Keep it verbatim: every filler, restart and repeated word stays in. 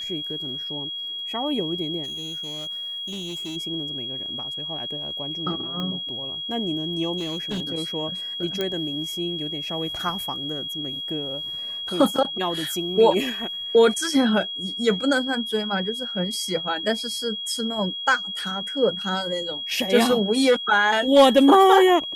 是一个怎么说，稍微有一点点就是说利益熏心的这么一个人吧，所以后来对他的关注就没有那么多了。那你呢？你有没有什么就是说你追的明星有点稍微塌房的这么一个很奇妙的经历？我, 我之前很也不能算追嘛，就是很喜欢，但是是是那种大塌特塌的那种。谁呀？就是吴亦凡。我的妈呀！